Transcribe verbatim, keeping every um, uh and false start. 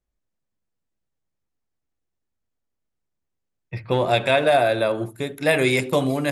Es como, acá la, la busqué, claro, y es como una